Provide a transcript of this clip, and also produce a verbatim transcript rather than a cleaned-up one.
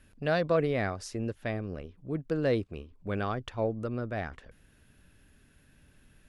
Nobody else in the family would believe me when I told them about it.